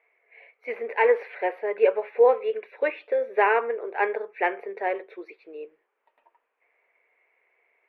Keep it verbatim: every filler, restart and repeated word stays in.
Sie sind Allesfresser, die aber vorwiegend Früchte, Samen und andere Pflanzenteile zu sich nehmen.